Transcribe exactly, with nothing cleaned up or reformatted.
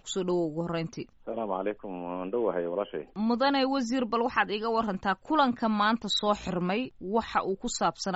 kusoo dhawow ugu horreyntii. asalaamu calaykum, waan dhowahay walaashay. mudane wasiir, bal waxaad iga warantaa kulanka maanta soo xirmay waxa uu ku saabsan